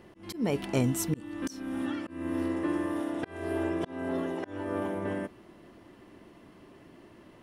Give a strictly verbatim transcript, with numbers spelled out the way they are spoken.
to make ends meet.